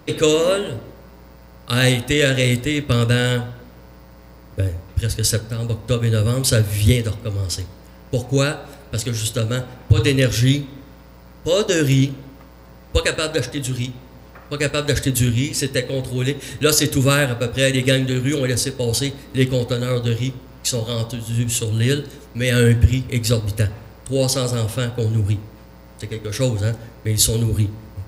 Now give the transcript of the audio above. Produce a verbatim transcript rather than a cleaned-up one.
L'école a été arrêtée pendant ben, presque septembre, octobre et novembre. Ça vient de recommencer. Pourquoi? Parce que justement, pas d'énergie, pas de riz, pas capable d'acheter du riz, pas capable d'acheter du riz, c'était contrôlé. Là, c'est ouvert à peu près, les gangs de rue ont laissé passer les conteneurs de riz qui sont rendus sur l'île, mais à un prix exorbitant. trois cents enfants qu'on nourrit. C'est quelque chose, hein? Mais ils sont nourris.